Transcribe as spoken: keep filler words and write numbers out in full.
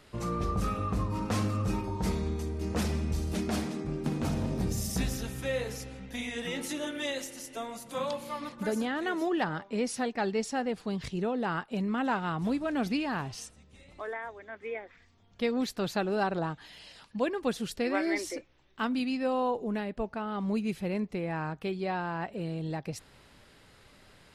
Doña Ana Mula es alcaldesa de Fuengirola, en Málaga. Muy buenos días. Hola, buenos días. Qué gusto saludarla. Bueno, pues ustedes Igualmente. han vivido una época muy diferente a aquella en la que